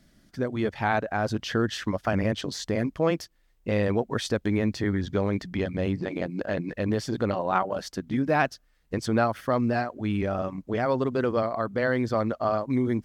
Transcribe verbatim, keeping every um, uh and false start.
that we have had as a church from a financial standpoint. And what we're stepping into is going to be amazing. And and, and this is going to allow us to do that. And so now from that, we um, we have a little bit of a, our bearings on uh, moving